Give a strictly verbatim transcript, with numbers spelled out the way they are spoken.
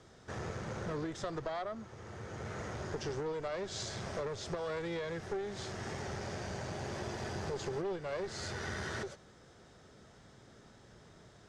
No leaks on the bottom, which is really nice. I don't smell any antifreeze. That's really nice.